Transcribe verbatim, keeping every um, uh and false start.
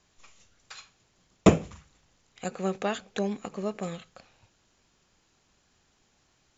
аквапарк том аквапарк